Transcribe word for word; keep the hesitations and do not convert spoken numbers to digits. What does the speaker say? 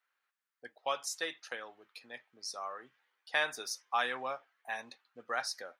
The Quad State Trail would connect Missouri, Kansas, Iowa, and Nebraska.